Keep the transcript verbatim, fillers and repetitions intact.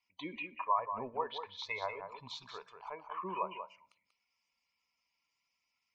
Do, do, cried, no words can say how inconsiderate, how cruel I shall be.